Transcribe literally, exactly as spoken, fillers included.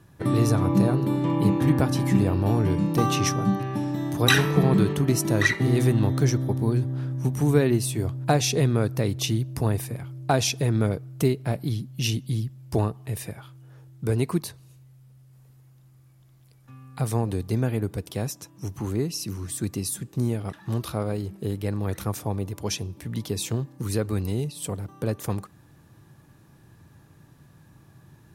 les arts internes et plus particulièrement le Tai Chi Chuan. Pour être au courant de tous les stages et événements que je propose, vous pouvez aller sur h m e taichi point f r, h m e t a i j i point f r. Bonne écoute. Avant de démarrer le podcast, vous pouvez, si vous souhaitez soutenir mon travail et également être informé des prochaines publications, vous abonner sur la plateforme